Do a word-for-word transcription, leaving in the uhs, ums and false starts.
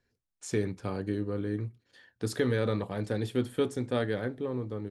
zehn Tage überlegen. Das können wir ja dann noch einteilen. Ich würde vierzehn Tage einplanen und dann